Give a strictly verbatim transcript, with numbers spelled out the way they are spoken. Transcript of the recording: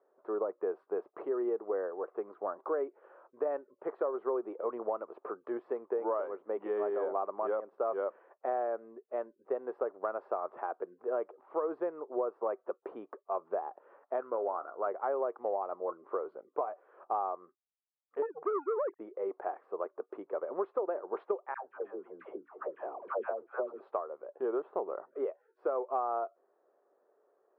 through like this this period where, where things weren't great. Then Pixar was really the only one that was producing things, right. that was making yeah, like yeah. a lot of money yep, and stuff. Yep. And and then this like renaissance happened. Like Frozen was like the peak of that, and Moana. Like I like Moana more than Frozen, but um, it's like the apex, so like the peak of it. And we're still there. We're still at the peak right now. That's the start of it. Yeah, they're still there. Yeah. So. Uh,